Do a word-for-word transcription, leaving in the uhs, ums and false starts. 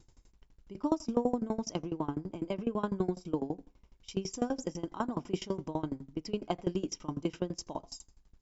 Because Lo knows everyone and everyone knows Lo, she serves as an unofficial bond between athletes from different sports.